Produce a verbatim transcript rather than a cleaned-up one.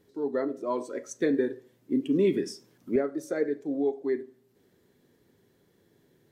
program is also extended into Nevis. We have decided to work with